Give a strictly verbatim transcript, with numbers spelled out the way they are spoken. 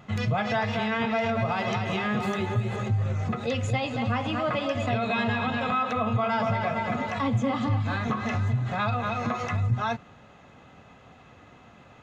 बटा क्या है भाई भाजी क्या है कोई एक साइड भाजी को तो एक साइड तो गाना बन तो मां को हम बड़ा सकत अच्छा खाओ